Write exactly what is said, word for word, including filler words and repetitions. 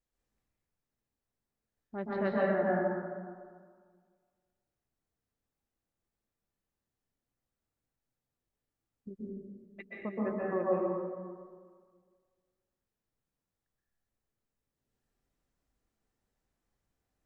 अच्छा अच्छा अच्छा। बिल्कुल बिल्कुल।